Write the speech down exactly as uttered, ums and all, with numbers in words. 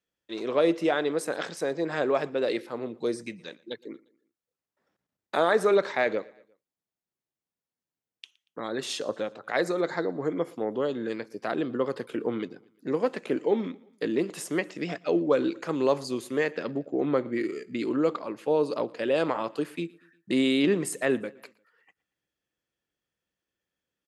يعني لغاية يعني مثلًا آخر سنتين ها الواحد بدأ يفهمهم كويس جدًا، لكن أنا عايز أقول لك حاجة، معلش قاطعتك، عايز أقول لك حاجة مهمة في موضوع ال إنك تتعلم بلغتك الأم ده، لغتك الأم اللي أنت سمعت بيها أول كام لفظ وسمعت أبوك وأمك بي بيقولوا لك ألفاظ أو كلام عاطفي بيلمس قلبك.